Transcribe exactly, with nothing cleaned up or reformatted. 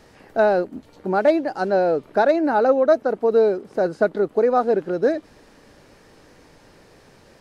மழை அந்த கரையின் அளவோட தற்போது சற்று குறைவாக இருக்கிறது.